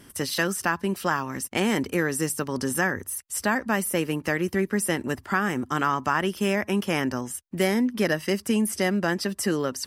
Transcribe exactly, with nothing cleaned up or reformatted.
to show-stopping flowers and irresistible desserts. Start by saving thirty-three percent with Prime on all body care and candles. Then get a fifteen-stem bunch of tulips